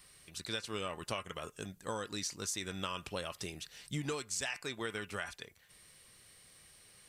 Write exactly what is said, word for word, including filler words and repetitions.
because that's what we're talking about, or at least let's see the non-playoff teams. You know exactly where they're drafting.